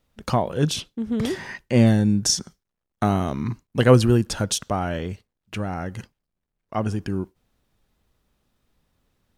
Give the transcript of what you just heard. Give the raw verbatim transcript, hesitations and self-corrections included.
college. Mm-hmm. And um, like I was really touched by drag, obviously through